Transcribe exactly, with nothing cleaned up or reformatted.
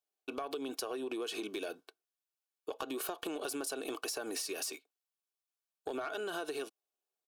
البعض من تغير وجه البلاد، وقد يفاقم أزمة الانقسام السياسي. ومع أن هذه